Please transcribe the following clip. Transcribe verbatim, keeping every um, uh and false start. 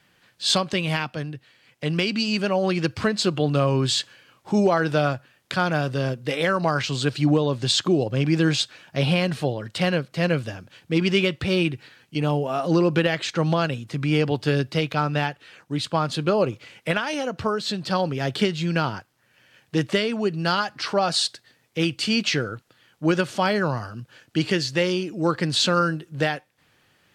something happened, and maybe even only the principal knows who are the kind of the, the air marshals, if you will, of the school. Maybe there's a handful or ten of ten of them. Maybe they get paid, you know, a little bit extra money to be able to take on that responsibility. And I had a person tell me, I kid you not, that they would not trust a teacher with a firearm because they were concerned that